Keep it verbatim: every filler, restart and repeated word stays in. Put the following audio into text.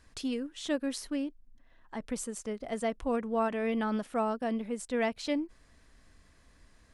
To you, Sugar Sweet?" I persisted as I poured water in on the frog under his direction.